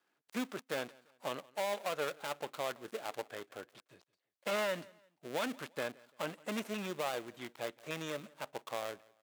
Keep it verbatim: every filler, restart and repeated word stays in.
two percent on all other Apple Card with Apple Pay purchases, and one percent on anything you buy with your titanium Apple Card